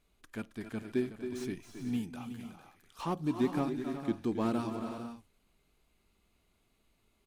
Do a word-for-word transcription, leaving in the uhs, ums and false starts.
کرتے کرتے اسے نیند آ گئی۔ خواب میں دیکھا کہ دوبارہ